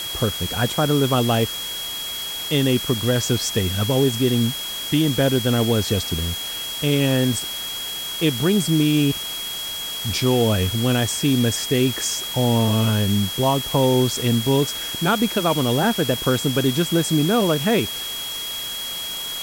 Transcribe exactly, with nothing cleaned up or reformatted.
perfect. I try to live my life in a progressive state. I'm always getting, being better than I was yesterday. And it brings me joy when I see mistakes on blog posts and books, not because I want to laugh at that person, but it just lets me know like, hey,